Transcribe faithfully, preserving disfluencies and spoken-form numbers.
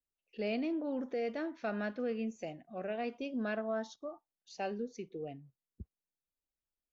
Lehenengo urteetan famatu egin zen, horregatik margo asko saldu zituen.